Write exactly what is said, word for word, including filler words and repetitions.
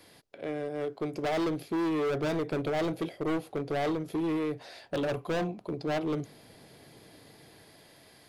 آه، كنت بعلم فيه ياباني، كنت بعلم فيه الحروف، كنت بعلم فيه الأرقام، كنت بعلم